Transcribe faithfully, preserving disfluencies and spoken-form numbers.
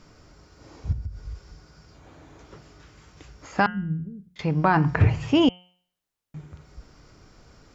Самый лучший банк России